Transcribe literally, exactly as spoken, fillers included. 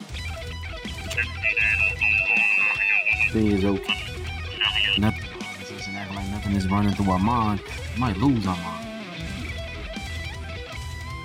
Thing is okay. Nothing. And acting like nothing is running through our mind. We might lose our mind.